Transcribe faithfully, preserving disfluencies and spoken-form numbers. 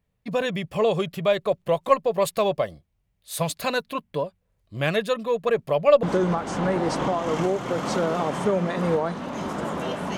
କରିବାରେ ବିଫଳ ହୋଇଥିବା ଏକ ପ୍ରକଳ୍ପ ପ୍ରସ୍ତାବ ପାଇଁ ସଂସ୍ଥା ନେତୃତ୍ୱ ମ୍ୟାନେଜରଙ୍କ ଉପରେ ପ୍ରବଳ